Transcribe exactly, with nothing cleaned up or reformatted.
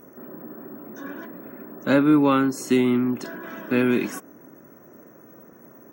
Everyone seemed very excited.